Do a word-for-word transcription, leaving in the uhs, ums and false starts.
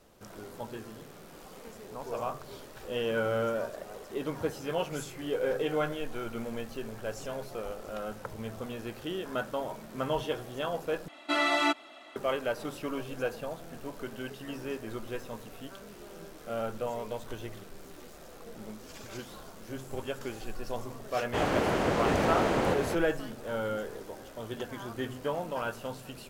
de fantasy. Non, ça va. Et, euh, et donc précisément, je me suis euh, éloigné de, de mon métier, donc la science, euh, pour mes premiers écrits. Maintenant, maintenant j'y reviens en fait. Je vais parler de la sociologie de la science plutôt que d'utiliser des objets scientifiques euh, dans, dans ce que j'écris. Donc, juste, juste pour dire que j'étais sans doute pas la meilleure personne pour parler de ça. Euh, cela dit, euh, bon, je pense que je vais dire quelque chose d'évident, dans la science-fiction,